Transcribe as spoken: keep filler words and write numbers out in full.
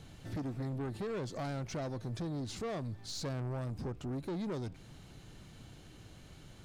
Peter Greenberg here as Eye on Travel continues from San Juan, Puerto Rico. You know that